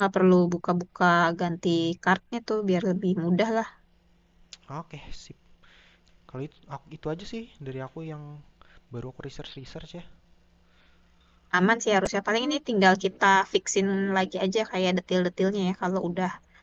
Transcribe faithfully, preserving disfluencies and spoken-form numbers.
nggak perlu buka-buka ganti kartnya tuh biar lebih mudah lah. Oke, sip. Kalau itu, itu aja sih dari aku yang baru aku research-research ya. Aman sih harusnya. Paling ini tinggal kita fixin lagi aja kayak detail-detailnya ya kalau udah